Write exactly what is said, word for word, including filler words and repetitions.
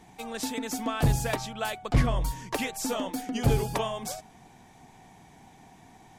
English in its minus as you like, but come get some, you little bums.